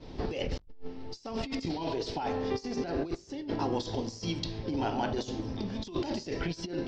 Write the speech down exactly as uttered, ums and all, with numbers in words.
birth. Psalm fifty-one verse five says that with sin I was conceived in my mother's womb. So that is a Christian